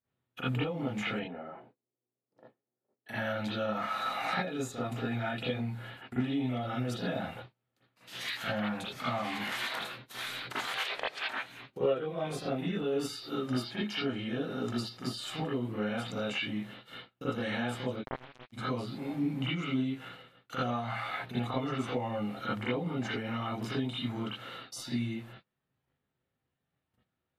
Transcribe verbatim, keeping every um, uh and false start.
a Bowman trainer. And uh, that is something I can really not understand. And um, what I don't understand either is uh, this picture here, uh, this this photograph that she that they have for the, because usually uh, in a commercial for an abdomen trainer, I would think you would see